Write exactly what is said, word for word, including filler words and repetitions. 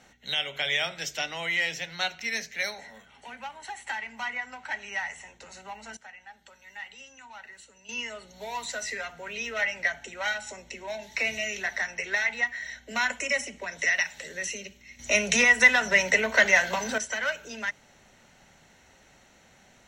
En la localidad donde están hoy es en Mártires, creo. Hoy vamos a estar en varias localidades, entonces vamos a estar en Antonio Nariño, Barrios Unidos, Bosa, Ciudad Bolívar, Engativá, Fontibón, Kennedy, La Candelaria, Mártires y Puente Arante. Es decir, en diez de las veinte localidades vamos a estar hoy y mañana.